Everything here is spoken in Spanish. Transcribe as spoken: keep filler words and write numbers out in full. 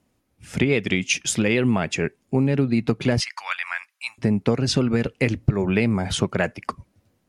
Friedrich Schleiermacher, un erudito clásico alemán, intentó resolver el problema socrático.